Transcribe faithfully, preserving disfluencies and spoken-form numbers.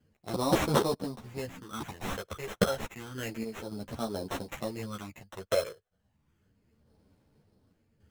I'm also hoping to hear from others, so please post your own ideas in the comments and tell me what I can do better.